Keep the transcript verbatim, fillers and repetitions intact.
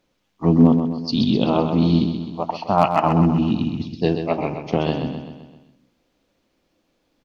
Rhwng ti a fi, falle awn ni i'r Ddeddf ar y trên.